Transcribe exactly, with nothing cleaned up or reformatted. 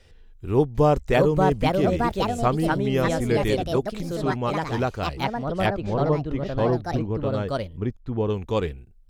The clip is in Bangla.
রোববার তেরো মে বিকেলে সামির মিয়া সিলেটের দক্ষিণ সুরমা এলাকায় এক মর্মান্তিক সড়ক দুর্ঘটনায় মৃত্যুবরণ করেন।